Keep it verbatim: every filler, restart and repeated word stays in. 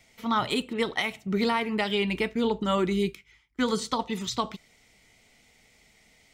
Van nou, ik wil echt begeleiding daarin. Ik heb hulp nodig. Ik, ik wil het stapje voor stapje.